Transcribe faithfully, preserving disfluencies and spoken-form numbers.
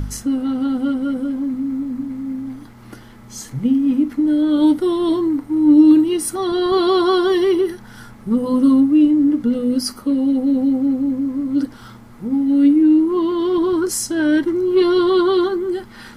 sun. Sleep now, the moon is high, though the wind blows cold. Oh, you all sad and young,